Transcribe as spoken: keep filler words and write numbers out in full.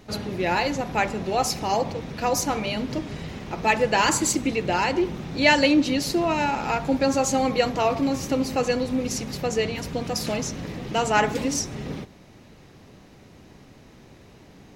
As pluviais, a parte do asfalto, calçamento, a parte da acessibilidade e, além disso, a, a compensação ambiental que nós estamos fazendo os municípios fazerem as plantações das árvores